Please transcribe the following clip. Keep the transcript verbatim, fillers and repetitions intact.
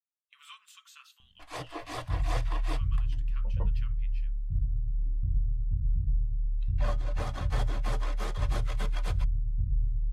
He was unsuccessful, unfortunately, never managed to capture the championship.